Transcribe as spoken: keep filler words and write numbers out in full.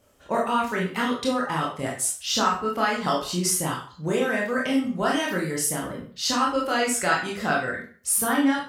or offering outdoor outfits, Shopify helps you sell. Wherever and whatever you're selling, Shopify's got you covered. Sign up